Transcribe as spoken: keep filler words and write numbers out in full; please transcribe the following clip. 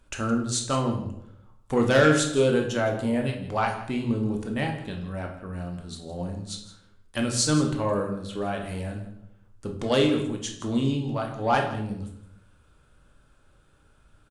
turned to stone, for there stood a gigantic black demon with a napkin wrapped around his loins, and a scimitar in his right hand, the blade of which gleamed like lightning in the